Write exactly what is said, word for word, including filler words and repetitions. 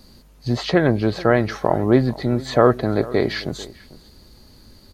These challenges range from visiting certain locations